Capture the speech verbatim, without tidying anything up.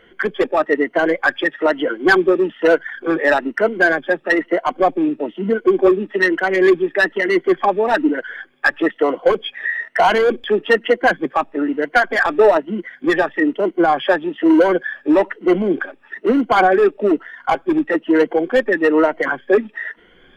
cât se poate de tare acest flagel. Ne-am dorit să îl eradicăm, dar aceasta este aproape imposibil în condițiile în care legislația este favorabilă acestor hoți care sunt cercetați de fapt în libertate, a doua zi deja se întorc la așa zisul lor loc de muncă. În paralel cu activitățile concrete derulate astăzi,